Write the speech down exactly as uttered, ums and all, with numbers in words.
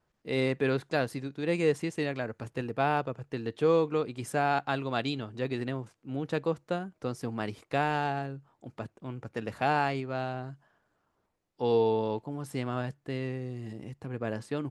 Eh, pero es claro, si tu- tuviera que decir sería claro, pastel de papa, pastel de choclo y quizá algo marino, ya que tenemos mucha costa, entonces un mariscal, un, pas- un pastel de jaiba, o ¿cómo se llamaba este, esta preparación?